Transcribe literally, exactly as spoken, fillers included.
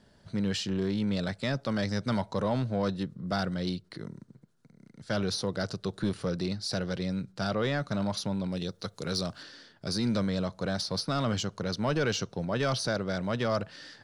minősülő e-maileket, amelyeket nem akarom, hogy bármelyik felhőszolgáltató külföldi szerverén tárolják, hanem azt mondom, hogy ott akkor ez a, az Indamail, akkor ezt használom, és akkor ez magyar, és akkor magyar szerver, magyar